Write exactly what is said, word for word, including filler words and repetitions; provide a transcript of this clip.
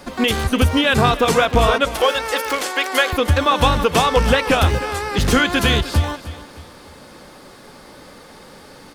Nichts, du bist nie ein harter Rapper. Deine Freundin isst fünf Big Macs und immer waren sie warm und lecker. Ich töte dich.